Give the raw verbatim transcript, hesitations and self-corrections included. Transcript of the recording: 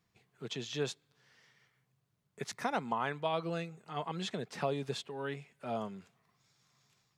which is just, it's kind of mind-boggling. I'm just going to tell you the story. Um,